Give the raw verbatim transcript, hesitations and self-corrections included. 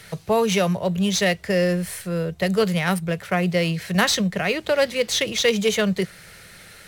poziom obniżek w tego dnia, w Black Friday w naszym kraju to ledwie trzy przecinek sześć